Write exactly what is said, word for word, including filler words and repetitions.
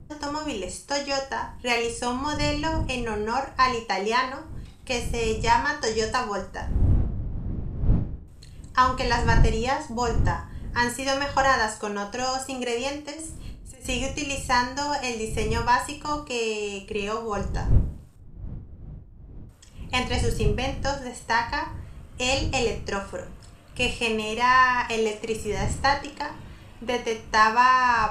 Automóviles Toyota realizó un modelo en honor al italiano que se llama Toyota Volta. Aunque las baterías Volta han sido mejoradas con otros ingredientes, se sigue utilizando el diseño básico que creó Volta. Entre sus inventos destaca el electróforo, que genera electricidad estática, detectaba